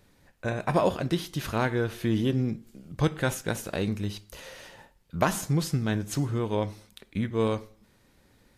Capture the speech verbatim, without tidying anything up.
Äh, aber auch an dich die Frage für jeden Podcast-Gast eigentlich. Was müssen meine Zuhörer über